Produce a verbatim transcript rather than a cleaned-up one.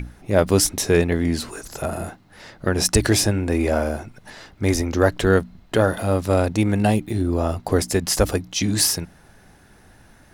Yeah, I've listened to interviews with uh, Ernest Dickerson, the uh, amazing director of of uh, Demon Knight, who uh, of course did stuff like Juice and